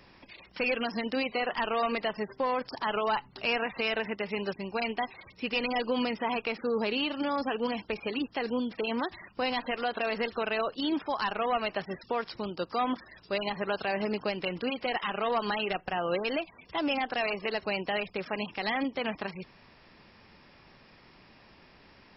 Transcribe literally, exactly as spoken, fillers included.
Seguirnos en Twitter, arroba Metasports, arroba R C R setecientos cincuenta. Si tienen algún mensaje que sugerirnos, algún especialista, algún tema, pueden hacerlo a través del correo info arroba metasports punto com. Pueden hacerlo a través de mi cuenta en Twitter, arroba Mayra Prado L. También a través de la cuenta de Stephanie Escalante, nuestra asistente.